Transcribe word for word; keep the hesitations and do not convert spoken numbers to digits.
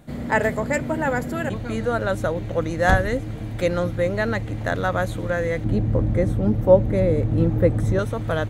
a recoger pues la basura. Y pido a las autoridades que nos vengan a quitar la basura de aquí porque es un foco infeccioso para